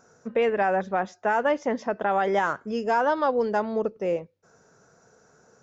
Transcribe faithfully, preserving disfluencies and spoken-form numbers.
Pedra desbastada i sense treballar, lligada amb abundant morter.